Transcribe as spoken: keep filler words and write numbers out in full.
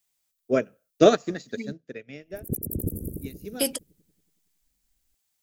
Bueno, todo ha sido una Sí. situación tremenda y encima